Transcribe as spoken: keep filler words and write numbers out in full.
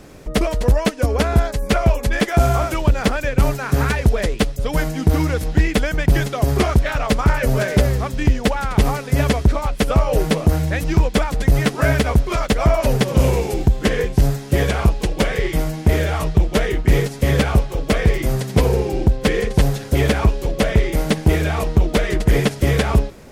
Bumper on your ass? No, nigga. I'm doing a hundred on the highway. So if you do the speed limit, get the fuck out of my way. I'm D U I, hardly ever caught sober. And you about to get ran the fuck over. Oh, bitch, get out the way. Get out the way, bitch, get out the way. Move, bitch, get out the way. Get out the way, bitch, get out.